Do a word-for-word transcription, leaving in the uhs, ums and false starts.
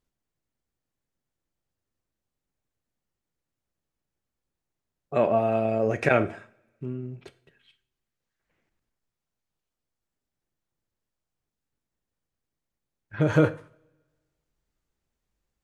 Oh, uh, like kind of. mm,